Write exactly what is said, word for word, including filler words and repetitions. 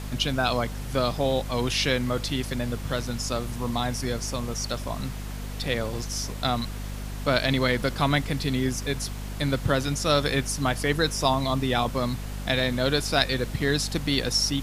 mentioned that like the whole ocean motif and in the presence of reminds me of some of the stuff on Tales. Um, but anyway, the comment continues, it's in the presence of, it's my favorite song on the album, and I noticed that it appears to be a sequel